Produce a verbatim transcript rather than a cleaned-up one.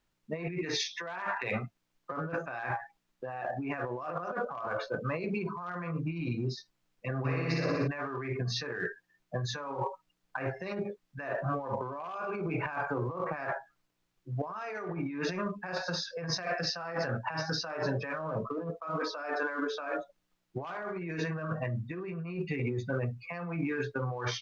maybe distracting from the fact that we have a lot of other products that may be harming bees in ways that we've never reconsidered. And so I think that more broadly, we have to look at why are we using pestic- insecticides and pesticides in general, including fungicides and herbicides? Why are we using them, and do we need to use them, and can we use them more